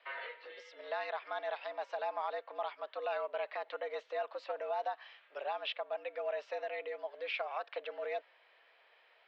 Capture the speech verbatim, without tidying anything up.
bismillaahi raxmaani raxiim assalaamu calaykum waraxmatullaahi wabarakaatu dhegeystayaal kusoo dhawaada barnaamijka bandhiga wareysyada radio muqdisho codka jamhuuriyadda